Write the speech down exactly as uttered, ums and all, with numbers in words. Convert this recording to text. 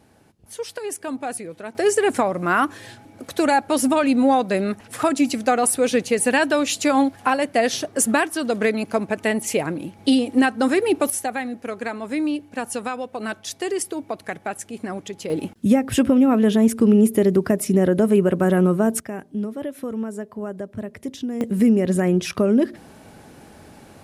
Cóż to jest Kompas Jutra? To jest reforma, która pozwoli młodym wchodzić w dorosłe życie z radością, ale też z bardzo dobrymi kompetencjami. I nad nowymi podstawami programowymi pracowało ponad czterystu podkarpackich nauczycieli. Jak przypomniała w Leżańsku minister edukacji narodowej Barbara Nowacka, nowa reforma zakłada praktyczny wymiar zajęć szkolnych,